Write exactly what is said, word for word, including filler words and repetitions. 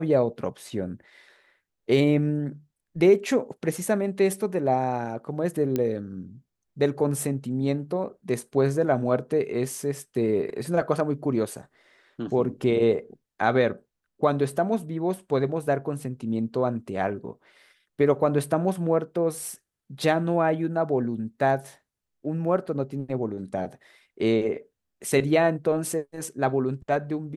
había otra opción. Em, de hecho, precisamente esto de la, ¿cómo es? Del, em, del consentimiento después de la muerte es, este, es una cosa muy curiosa, Ujú. porque, a ver, cuando estamos vivos podemos dar consentimiento ante algo, pero cuando estamos muertos ya no hay una voluntad. Un muerto no tiene voluntad. Eh, Sería entonces la voluntad de un